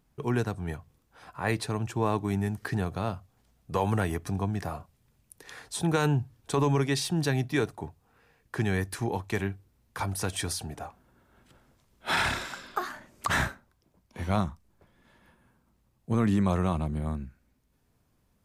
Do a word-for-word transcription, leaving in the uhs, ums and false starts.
올려다보며 아이처럼 좋아하고 있는 그녀가 너무나 예쁜 겁니다. 순간 저도 모르게 심장이 뛰었고 그녀의 두 어깨를 감싸쥐었습니다. 내가 오늘 이 말을 안 하면